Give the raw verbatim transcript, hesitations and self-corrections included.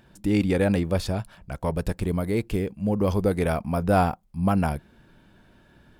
iria rĩa Naivasha na kwambata kĩrĩma gĩkĩ mũndũ ahũthagĩra mathaa mana.